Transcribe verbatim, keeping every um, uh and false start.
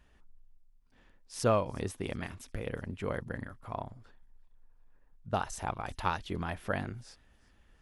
So is the emancipator and joy-bringer called. Thus have I taught you, my friends,